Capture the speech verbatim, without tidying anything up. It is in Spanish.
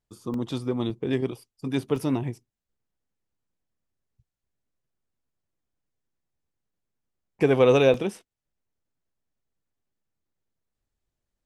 Son muchos demonios callejeros. Son diez personajes. ¿Que te fuera a salir al tres?